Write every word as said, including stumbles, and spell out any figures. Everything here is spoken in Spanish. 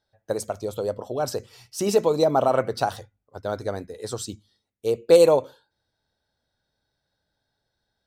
tres partidos todavía por jugarse. Sí se podría amarrar repechaje, matemáticamente, eso sí. Eh, pero